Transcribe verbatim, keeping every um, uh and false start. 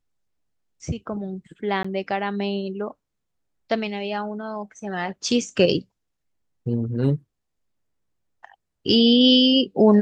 Sí, como un flan de caramelo. También había uno que se llamaba cheesecake Ujú. y uno